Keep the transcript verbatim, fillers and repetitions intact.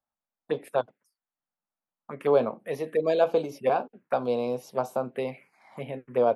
Exacto. Aunque bueno, ese tema de la felicidad también es bastante